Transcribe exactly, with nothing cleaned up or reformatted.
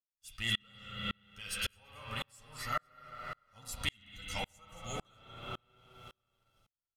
Spille. Bestefar har blitt så skjær. Han spilte kaffe på bordet.